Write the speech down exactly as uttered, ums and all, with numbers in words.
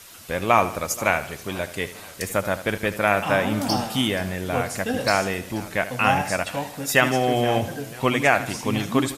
per l'altra strage, quella che è stata perpetrata in Turchia, nella capitale turca Ankara. Siamo collegati con il corrispondente